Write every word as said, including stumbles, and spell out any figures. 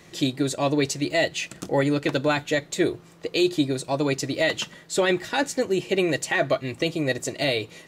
key goes all the way to the edge. Or you look at the blackjack two. The A key goes all the way to the edge. So I'm constantly hitting the tab button thinking that it's an A,